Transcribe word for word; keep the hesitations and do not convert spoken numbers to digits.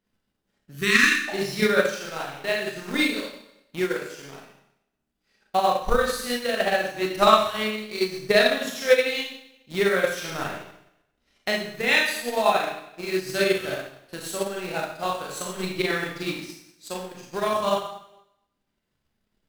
That is Yirat Shamayim. That is real Yirat Shamayim. A person that has bitachon is demonstrating Yirat Shamayim. And that's why he is zeicha to so many haftacha, so many guarantees, so much bracha.